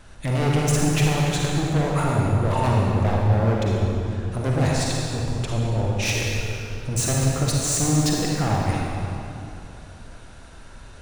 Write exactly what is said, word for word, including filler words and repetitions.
Any against any charges could be brought home were hung without more ado, and the rest were put on board ship and sent across the sea to the army.